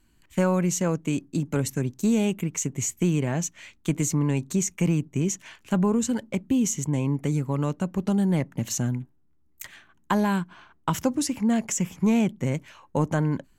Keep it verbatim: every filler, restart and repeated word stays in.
Θεώρησε ότι η προϊστορική έκρηξη της Θύρας και της Μινωικής Κρήτης θα μπορούσαν επίσης να είναι τα γεγονότα που τον ενέπνευσαν. Αλλά αυτό που συχνά ξεχνιέται όταν